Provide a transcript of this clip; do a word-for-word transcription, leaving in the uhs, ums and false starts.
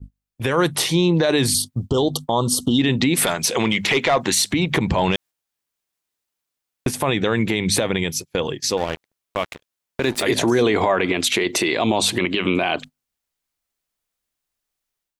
they're a team that is built on speed and defense. And when you take out the speed component, it's funny, they're in game seven against the Phillies. So, like, fuck it. But it's, it's really hard against J T. I'm also going to give him that.